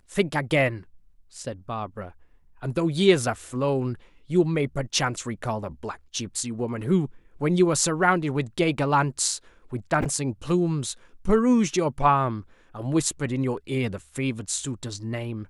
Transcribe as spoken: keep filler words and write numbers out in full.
Think again, said Barbara, and though years have flown, you may perchance recall the black gypsy woman who, when you were surrounded with gay gallants, with dancing plumes, perused your palm, and whispered in your ear the favoured suitor's name.